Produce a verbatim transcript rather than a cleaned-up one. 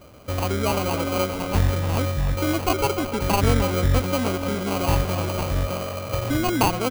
Haría de la defensa nacional, sin estar participaron en el costo como itinerarios. Sin embargo,